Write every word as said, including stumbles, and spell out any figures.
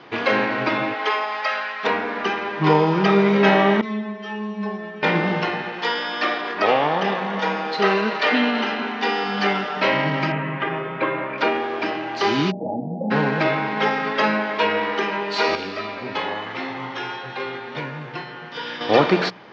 無淚有望着天一片，只感到情懷。我的